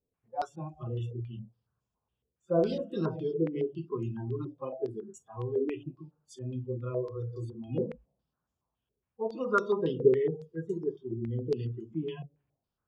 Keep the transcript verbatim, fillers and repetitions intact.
Casa para este fin. ¿Sabías que en la Ciudad de México y en algunas partes del Estado de México se han encontrado restos de mamut? Otros datos de interés es el descubrimiento en Etiopía